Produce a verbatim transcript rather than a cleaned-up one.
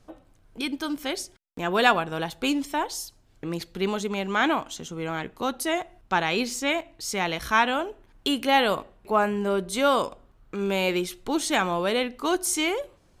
Y entonces mi abuela guardó las pinzas, mis primos y mi hermano se subieron al coche para irse, se alejaron y claro, cuando yo me dispuse a mover el coche,